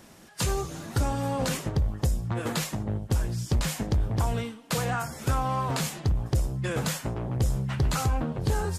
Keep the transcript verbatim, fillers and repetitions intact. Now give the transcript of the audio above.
Only way I know, yeah. I'm just